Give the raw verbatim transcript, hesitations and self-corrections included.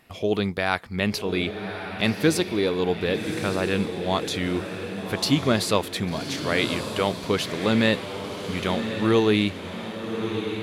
holding back mentally and physically a little bit because I didn't want to fatigue myself too much, right? You don't push the limit. You don't really